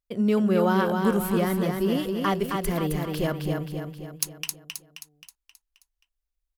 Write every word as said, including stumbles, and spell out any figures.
nĩ ũmwe wa ngurubu ya nathi a thibitarĩ ya Kiambu.